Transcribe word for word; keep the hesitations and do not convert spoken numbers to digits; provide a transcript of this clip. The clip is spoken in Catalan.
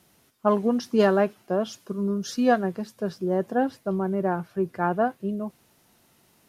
Alguns dialectes pronuncien aquestes lletres de manera africada i no.